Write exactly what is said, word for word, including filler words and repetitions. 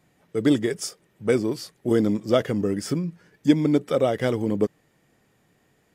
በቢል ጌትስ ቤዞስ ወይንም ዛከንበርግ ስም የምንጠራ ካልሆነ